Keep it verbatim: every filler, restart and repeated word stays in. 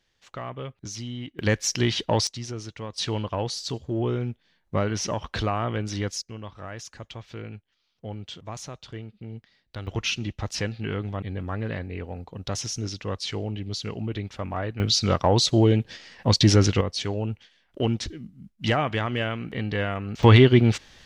Aufgabe, sie letztlich aus dieser Situation rauszuholen, weil es auch klar, wenn sie jetzt nur noch Reis, Kartoffeln und Wasser trinken, dann rutschen die Patienten irgendwann in eine Mangelernährung. Und das ist eine Situation, die müssen wir unbedingt vermeiden. Wir müssen da rausholen aus dieser Situation. Und ja, wir haben ja in der vorherigen